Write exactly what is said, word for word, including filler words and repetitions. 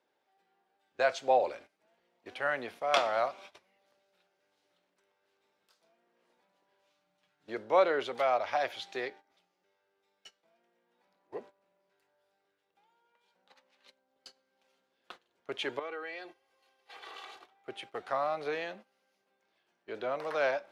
That's boiling. You turn your fire out. Your butter's about a half a stick. Whoop. Put your butter in. Put your pecans in. You're done with that.